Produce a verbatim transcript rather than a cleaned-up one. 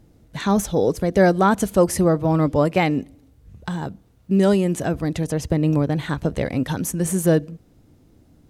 households, right? There are lots of folks who are vulnerable. Again, uh, millions of renters are spending more than half of their income. So this is a